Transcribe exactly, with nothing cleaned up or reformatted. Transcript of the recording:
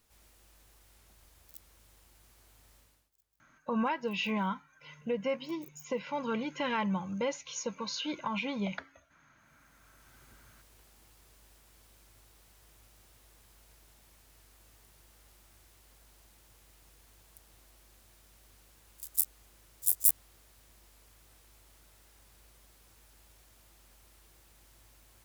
Au mois de juin, le débit s'effondre littéralement, baisse qui se poursuit en juillet.